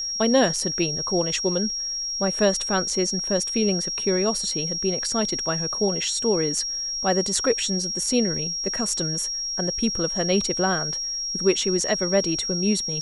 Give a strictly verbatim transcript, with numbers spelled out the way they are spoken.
My nurse had been a Cornish woman. My first fancies and first feelings of curiosity had been excited by her Cornish stories, by the descriptions of the scenery, the customs, and the people of her native land, with which she was ever ready to amuse me.